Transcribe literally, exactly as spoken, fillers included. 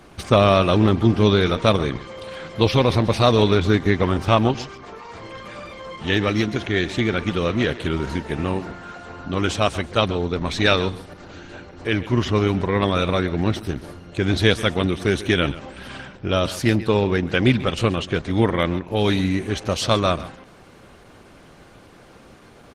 Hasta la una en punto de la tarde. Dos horas han pasado desde que comenzamos y hay valientes que siguen aquí todavía. Quiero decir que no, no les ha afectado demasiado el curso de un programa de radio como este. Quédense hasta cuando ustedes quieran. Las ciento veinte mil personas que atiburran hoy esta sala